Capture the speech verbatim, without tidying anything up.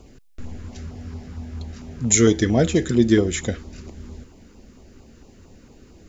джой ты мальчик или девочка